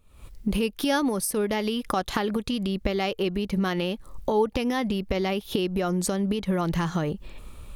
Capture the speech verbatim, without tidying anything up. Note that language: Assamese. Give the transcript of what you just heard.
ঢেকীয়া, মচুৰ দালি, কঠালগুটি দি পেলাই এবিধ মানে ঔটেঙা দি পেলাই সেই ব্যঞ্জনবিধ ৰন্ধা হয়